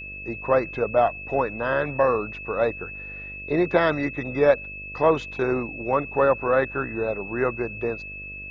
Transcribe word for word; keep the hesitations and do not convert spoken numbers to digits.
equate to about zero point nine birds per acre. Anytime you can get close to one quail per acre, you're at a real good density.